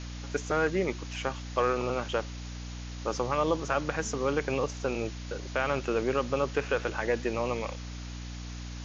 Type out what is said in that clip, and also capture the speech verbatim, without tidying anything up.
السنة دي ما كنتش هاخد قرار ان انا هشفت. فسبحان الله ساعات بحس بقول لك ان نقطة ان فعلا تدابير ربنا بتفرق في الحاجات دي، ان هو انا